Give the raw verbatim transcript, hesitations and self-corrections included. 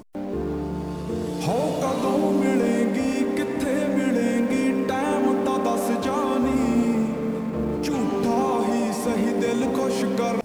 हो कदों मिलेंगी किथे मिलेंगी टाइम तो दस जानी, झूठा ही सही दिल खुश कर